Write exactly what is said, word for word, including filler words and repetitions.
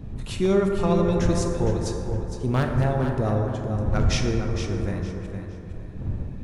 Secure of parliamentary support, he might now indulge in luxury revenge.